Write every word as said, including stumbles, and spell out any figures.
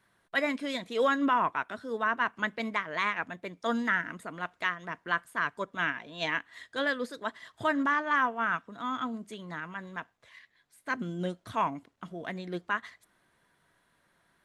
ประเด็นคืออย่างที่อ้วนบอกอ่ะก็คือว่าแบบมันเป็นด่านแรกอ่ะมันเป็นต้นน้ำสำหรับการแบบรักษากฎหมายอย่างเงี้ยก็เลยรู้สึกว่าคนบ้านเราอ่ะคุณอ้อเอาจริงๆนะมันแบบสำนึกของโอ้โหอันนี้ลึกปะ